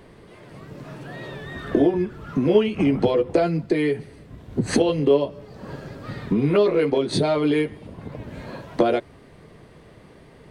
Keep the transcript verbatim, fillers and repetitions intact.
Un muy importante fondo no reembolsable para